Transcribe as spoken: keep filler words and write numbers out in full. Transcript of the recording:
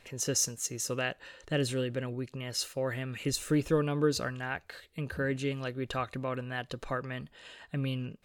consistency. So that that has really been a weakness for him. His free throw numbers are not encouraging, like we talked about in that department. I mean,